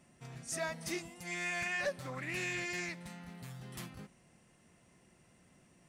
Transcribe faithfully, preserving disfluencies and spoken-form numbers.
相亲也努力。